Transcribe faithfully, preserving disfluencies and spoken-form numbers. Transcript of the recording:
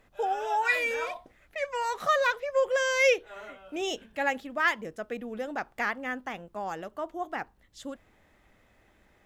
โอ้ยพี่บุ๊กคนรักพี่บุ๊กเลยนี่กำลังคิดว่าเดี๋ยวจะไปดูเรื่องแบบการ์ดงานแต่งก่อนแล้วก็พวกแบบชุด